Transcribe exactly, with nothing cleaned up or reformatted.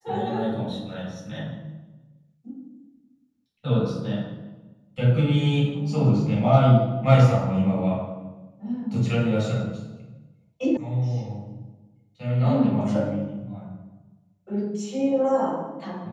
されてないかもしれないですね。そうですね。逆に、そうですね。マイ、マイさんは今はうん。どちらにいらっしゃるんでしたっけ？今、おー。ちなみになんでマイアミに、はい。うちは、た、